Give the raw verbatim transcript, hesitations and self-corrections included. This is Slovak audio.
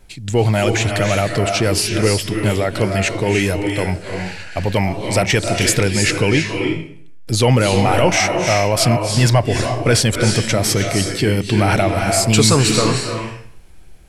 dvoch najlepších kamarátov z čias druhého stupňa základnej školy a potom, a potom začiatku tej strednej školy. Zomrel Maroš a vlastne dnes má pohreb. Presne v tomto čase, keď tu nahrávame s ním. Čo sa mu stalo?